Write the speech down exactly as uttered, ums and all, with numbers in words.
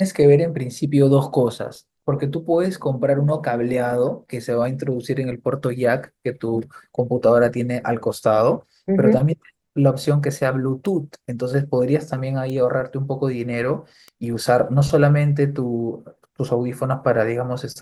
Tienes que ver en principio dos cosas, porque tú puedes comprar uno cableado que se va a introducir en el puerto jack que tu computadora tiene al costado, pero Ujú. también la opción que sea Bluetooth, entonces podrías también ahí ahorrarte un poco de dinero y usar no solamente tu- tus audífonos para, digamos,